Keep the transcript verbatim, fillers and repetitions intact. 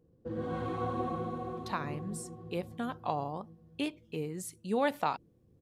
times, if not all, it is your thought.